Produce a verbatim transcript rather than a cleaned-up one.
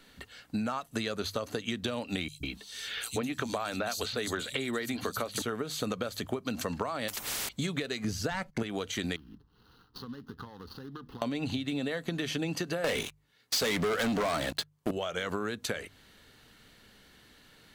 not the other stuff that you don't need. When you combine that with Saber's A rating for customer service and the best equipment from Bryant, you get exactly what you need. So make the call to Saber Plumbing, Heating, and Air Conditioning today. Saber and Bryant, whatever it takes.